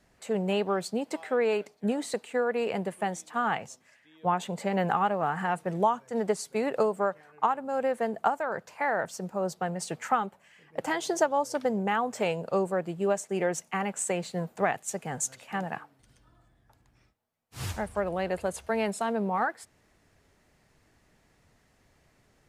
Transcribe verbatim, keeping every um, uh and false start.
Two neighbors need to create new security and defense ties. Washington and Ottawa have been locked in a dispute over automotive and other tariffs imposed by Mister Trump. Tensions have also been mounting over the U S leader's annexation threats against Canada. All right, for the latest, let's bring in Simon Marks.